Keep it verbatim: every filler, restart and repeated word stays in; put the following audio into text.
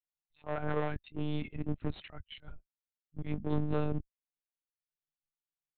our I T infrastructure. We will learn